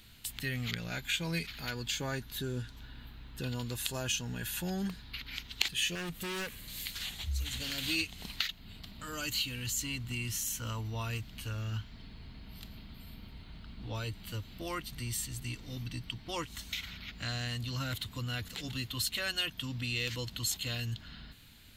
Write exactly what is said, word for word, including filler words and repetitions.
steering wheel. Actually, I will try to turn on the flash on my phone to show it to you. So it's gonna be right here. You see this uh, white uh, white uh, port. This is the O B D two port, and you'll have to connect O B D two scanner to be able to scan